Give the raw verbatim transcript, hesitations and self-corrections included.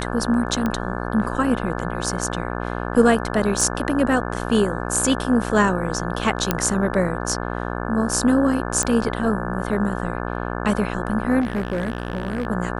was more gentle and quieter than her sister, who liked better skipping about the fields, seeking flowers and catching summer birds, while Snow White stayed at home with her mother, either helping her in her work or, when that